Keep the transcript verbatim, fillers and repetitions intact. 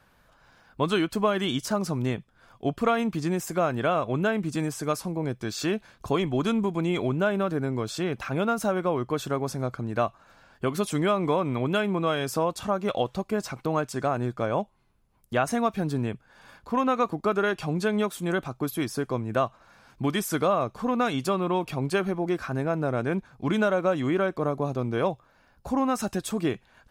먼저 유튜브 아이디 이창섭님. 오프라인 비즈니스가 아니라 온라인 비즈니스가 성공했듯이 거의 모든 부분이 온라인화 되는 것이 당연한 사회가 올 것이라고 생각합니다. 여기서 중요한 건 온라인 문화에서 철학이 어떻게 작동할지가 아닐까요? 야생화 편지님. 코로나가 국가들의 경쟁력 순위를 바꿀 수 있을 겁니다. 무디스가 코로나 이전으로 경제 회복이 가능한 나라는 우리나라가 유일할 거라고 하던데요. 코로나 사태 초기